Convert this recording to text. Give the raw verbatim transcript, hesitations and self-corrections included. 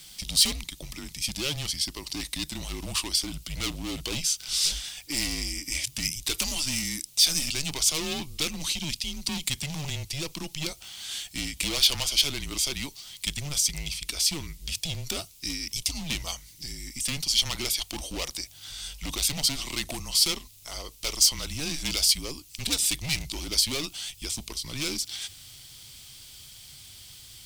institución que cumple veintisiete años, y sepan ustedes que tenemos el orgullo de ser el primer buró del país. Eh, este, y tratamos de, ya desde el año pasado, darle un giro distinto y que tenga una entidad propia, eh, que vaya más allá del aniversario, que tenga una significación distinta, eh, y tiene un lema. Eh, este evento se llama Gracias por Jugarte. Lo que hacemos es reconocer a personalidades de la ciudad, en realidad segmentos de la ciudad y a sus personalidades,